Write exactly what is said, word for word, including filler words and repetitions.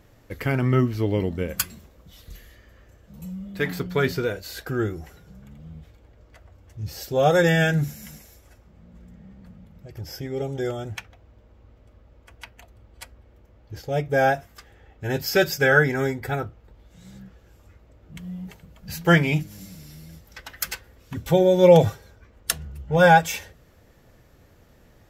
It kind of moves a little bit. Takes the place of that screw. You slot it in. I can see what I'm doing. Just like that. And it sits there, you know, you can kind of springy. You pull a little latch